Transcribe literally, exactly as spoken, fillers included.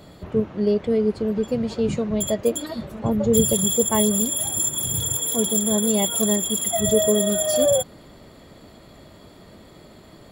একটু লেট হয়ে গেছিলো দেখে আমি সেই সময়টাতে অঞ্জলিটা দিতে পারিনি, ওই জন্য আমি এখন আর কি একটু পুজো করে নিচ্ছি।